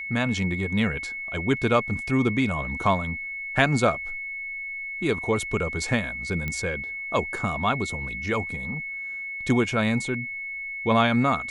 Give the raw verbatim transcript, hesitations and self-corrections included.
Managing to get near it, I whipped it up and threw the beat on him, calling, "Hands up!" He of course put up his hands and then said, "Oh come, I was only joking." To which I answered, "Well, I am not.